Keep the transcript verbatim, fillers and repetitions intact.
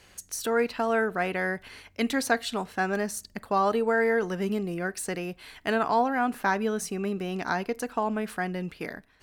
storyteller, writer, intersectional feminist, equality warrior living in New York City, and an all-around fabulous human being I get to call my friend and peer.